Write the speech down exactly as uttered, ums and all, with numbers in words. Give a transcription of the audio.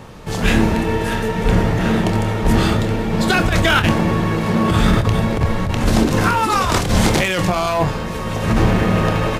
Stop that guy! Hey there, pal.